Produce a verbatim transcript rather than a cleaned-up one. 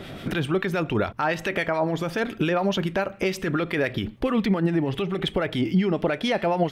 tres bloques de altura. A este que acabamos de hacer le vamos a quitar este bloque de aquí. Por último añadimos dos bloques por aquí y uno por aquí. Acabamos